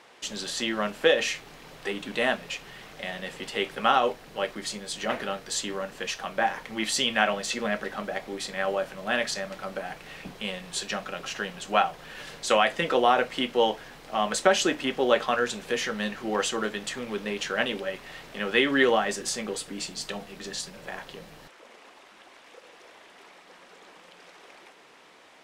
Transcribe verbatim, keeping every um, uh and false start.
of sea run fish, they do damage. And if you take them out, like we've seen this Junkadunk, the sea run fish come back. And we've seen not only sea lamprey come back, but we've seen alewife and Atlantic salmon come back in Junkadunk stream as well. So I think a lot of people, um, especially people like hunters and fishermen who are sort of in tune with nature anyway, you know, they realize that single species don't exist in a vacuum.